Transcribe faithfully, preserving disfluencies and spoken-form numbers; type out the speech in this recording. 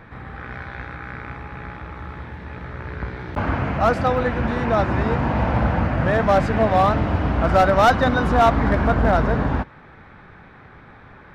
अस्सलाम वालेकुम जी नाज़रीन, मैं वासिफ अमान हज़ारेवाल चैनल से आपकी खिदमत में हाज़िर।